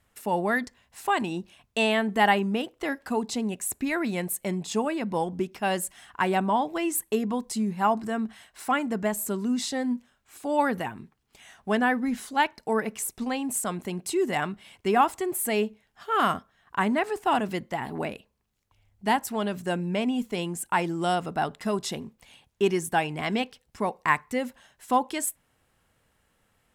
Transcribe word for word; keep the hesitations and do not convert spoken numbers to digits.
forward, funny, and that I make their coaching experience enjoyable because I am always able to help them find the best solution for them. When I reflect or explain something to them, they often say, huh, I never thought of it that way. That's one of the many things I love about coaching. It is dynamic, proactive, focused,